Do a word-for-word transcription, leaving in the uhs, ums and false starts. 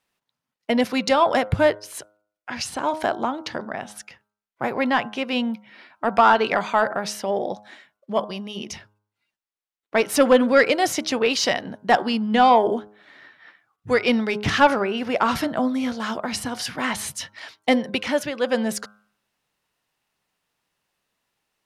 And if we don't, it puts ourselves at long-term risk, right? We're not giving our body, our heart, our soul what we need, right? So when we're in a situation that we know we're in recovery, we often only allow ourselves rest. And because we live in this